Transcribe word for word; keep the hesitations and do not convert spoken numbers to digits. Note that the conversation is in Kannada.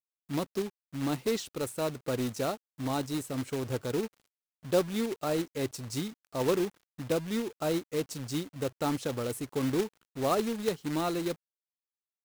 ಮತ್ತು ಮಹೇಶ್ ಪ್ರಸಾದ್ ಪರಿಜಾ, ಮಾಜಿ ಸಂಶೋಧಕರು, ಡಬ್ಲ್ಯೂಐಎಚ್ಜಿ ಅವರು ಡಬ್ಲ್ಯೂಐಎಚ್ಜಿ ದತ್ತಾಂಶ ಬಳಸಿಕೊಂಡು ವಾಯುವ್ಯ ಹಿಮಾಲಯ